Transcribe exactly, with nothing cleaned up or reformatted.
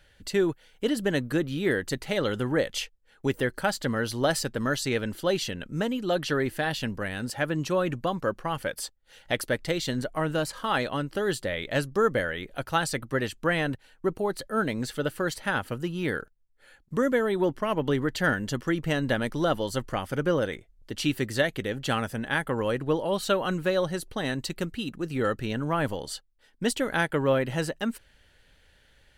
Two, it has been a good year to tailor the rich. With their customers less at the mercy of inflation, many luxury fashion brands have enjoyed bumper profits. Expectations are thus high on Thursday as Burberry, a classic British brand, reports earnings for the first half of the year. Burberry will probably return to pre-pandemic levels of profitability. The chief executive, Jonathan Akeroyd, will also unveil his plan to compete with European rivals. Mister Akeroyd has emphasized